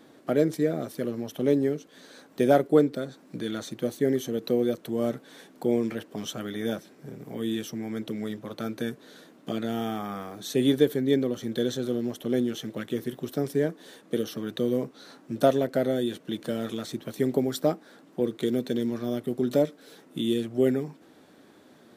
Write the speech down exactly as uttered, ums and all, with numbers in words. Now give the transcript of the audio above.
transparencia hacia los mostoleños, de dar cuentas de la situación y sobre todo de actuar con responsabilidad. Hoy es un momento muy importante para seguir defendiendo los intereses de los mostoleños en cualquier circunstancia, pero sobre todo dar la cara y explicar la situación como está, porque no tenemos nada que ocultar y es bueno